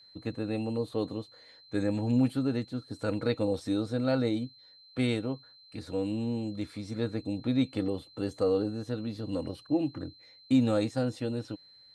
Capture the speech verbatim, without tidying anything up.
que tenemos nosotros, tenemos muchos derechos que están reconocidos en la ley, pero que son difíciles de cumplir y que los prestadores de servicios no los cumplen y no hay sanciones